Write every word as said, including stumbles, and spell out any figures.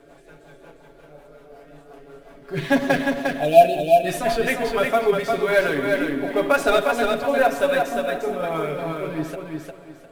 Alors, les cinq cheveux pour ma femme au bistrot à l'œil. Pourquoi pas, ça va pas, ça va trop vert, ça va être, ça va être comme un produit.